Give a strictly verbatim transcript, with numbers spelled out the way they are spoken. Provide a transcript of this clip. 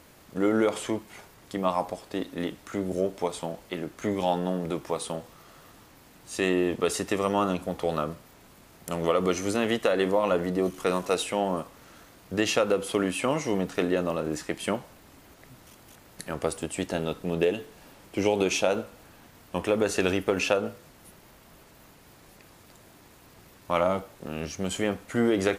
le leurre souple qui m'a rapporté les plus gros poissons et le plus grand nombre de poissons. C'est, bah, c'était vraiment un incontournable. Donc voilà, bah, je vous invite à aller voir la vidéo de présentation des chats d'Absolution. Je vous mettrai le lien dans la description. Et on passe tout de suite à notre modèle, toujours de shad. Donc là, bah, c'est le Ripple Shad. Voilà, je me souviens plus exactement